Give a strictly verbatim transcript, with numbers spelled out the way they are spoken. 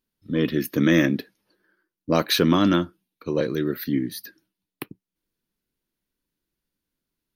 made his demand, Lakshmana politely refused.